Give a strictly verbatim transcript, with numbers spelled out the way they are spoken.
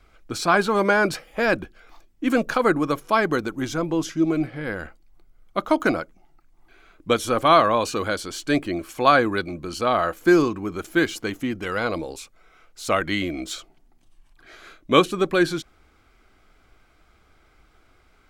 the size of a man's head, even covered with a fiber that resembles human hair. A coconut. But Zafar also has a stinking, fly-ridden bazaar filled with the fish they feed their animals, sardines. Most of the places